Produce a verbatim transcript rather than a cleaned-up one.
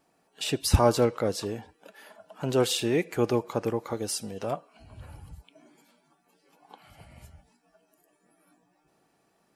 십사 절까지 한 절씩 교독하도록 하겠습니다.